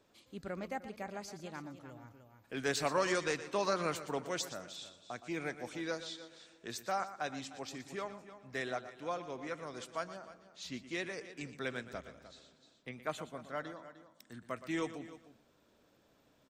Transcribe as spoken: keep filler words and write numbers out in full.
y promete aplicarlas si llega a Moncloa. El desarrollo de todas las propuestas aquí recogidas está a disposición del actual Gobierno de España si quiere implementarlas. En caso contrario, el Partido Popular